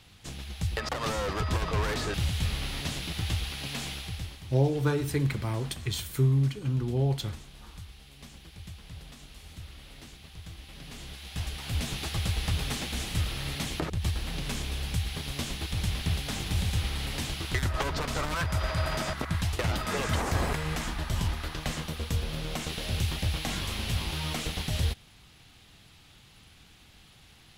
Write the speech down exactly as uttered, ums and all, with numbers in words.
in some of the local races. All they think about is food and water.